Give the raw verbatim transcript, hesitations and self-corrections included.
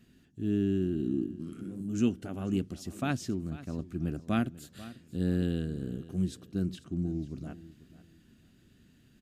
Uh, o jogo estava ali a parecer fácil naquela primeira parte, uh, com executantes como o Bernardo